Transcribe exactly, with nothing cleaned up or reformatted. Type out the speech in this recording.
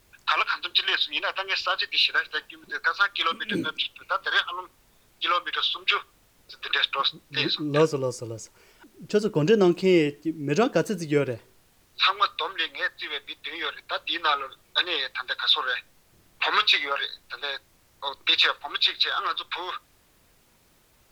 kala khantum chile ina tange saji dishira ta kasa kilometer na ta tere alum kilometer sumju the testos los los los 저저 건데 난케 메랑 같이 지겨래 상마 domling 해 집에 비트요 다 디나로 아니 단데 가소래 범치기요 단데 어 대체 범치기 안 아주 부